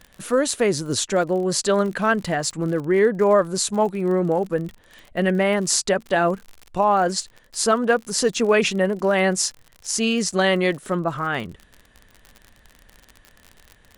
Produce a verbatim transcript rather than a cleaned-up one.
The first phase of the struggle was still in contest when the rear door of the smoking room opened and a man stepped out, paused, summed up the situation in a glance, seized Lanyard from behind.